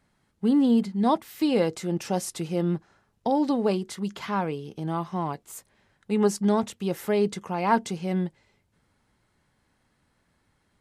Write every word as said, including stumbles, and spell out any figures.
We need not fear to entrust to him all the weight we carry in our hearts. We must not be afraid to cry out to him,